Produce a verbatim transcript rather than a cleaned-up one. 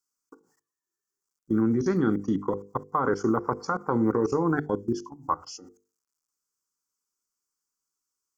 In un disegno antico appare sulla facciata un rosone oggi scomparso.